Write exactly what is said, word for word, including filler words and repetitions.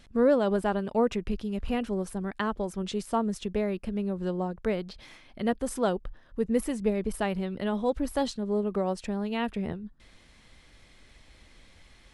Marilla was at an orchard picking a handful of summer apples when she saw Mister Barry coming over the log bridge and up the slope, with Missus Barry beside him and a whole procession of little girls trailing after him.